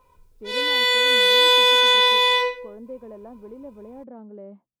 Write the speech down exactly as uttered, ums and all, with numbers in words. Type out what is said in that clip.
குழந்தைகள் எல்லாம் வெளியில விளையாடுறாங்களே.